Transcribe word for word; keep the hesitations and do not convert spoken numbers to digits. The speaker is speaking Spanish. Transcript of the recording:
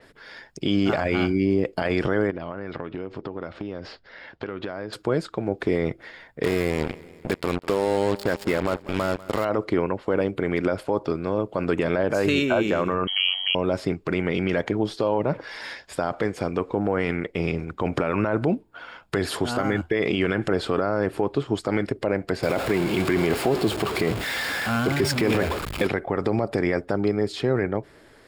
Y Ajá. ahí, ahí revelaban el rollo de fotografías, pero ya después como que eh, de pronto se hacía más, más raro que uno fuera a imprimir las fotos, ¿no? Cuando ya en la era digital ya uno Sí. no, no las imprime. Y mira que justo ahora estaba pensando como en, en comprar un álbum, pues Ah, justamente, y una impresora de fotos justamente para empezar a prim- imprimir fotos, porque, porque es ah, que el, mira. recu- el recuerdo material también es chévere, ¿no?